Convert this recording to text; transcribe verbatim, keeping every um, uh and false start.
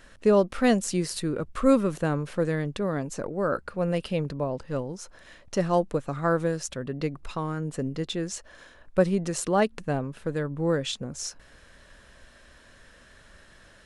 The old prince used to approve of them for their endurance at work when they came to Bald Hills to help with the harvest or to dig ponds and ditches, but he disliked them for their boorishness.